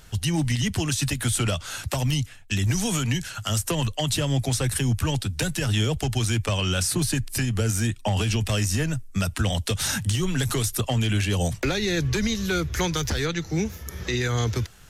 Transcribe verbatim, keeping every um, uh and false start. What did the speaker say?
d'immobilier pour ne citer que cela. Parmi les nouveaux venus, un stand entièrement consacré aux plantes d'intérieur proposé par la société basée en région parisienne, Ma Plante. Guillaume Lacoste en est le gérant. Là, il y a deux mille plantes d'intérieur du coup et un peu